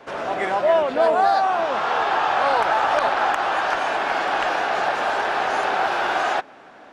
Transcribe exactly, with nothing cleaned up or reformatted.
I'll get it, I'll get it. Oh, no! Oh.